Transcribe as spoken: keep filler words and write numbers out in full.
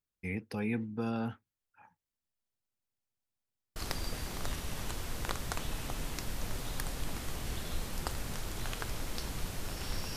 إيه طيب آه،